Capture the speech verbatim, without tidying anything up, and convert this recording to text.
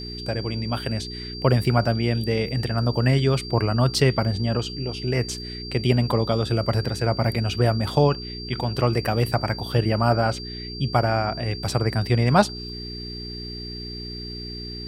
Estaré poniendo imágenes por encima también de entrenando con ellos por la noche para enseñaros los L E Ds que tienen colocados en la parte trasera para que nos vean mejor, el control de cabeza para coger llamadas y para eh, pasar de canción y demás.